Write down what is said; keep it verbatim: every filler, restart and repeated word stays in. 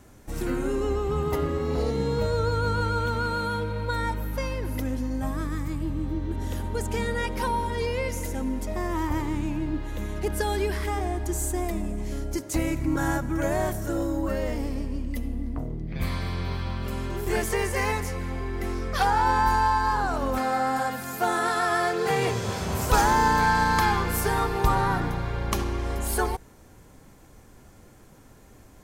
It's all you had to say to take my breath away. This is it. Oh, I finally found someone. Some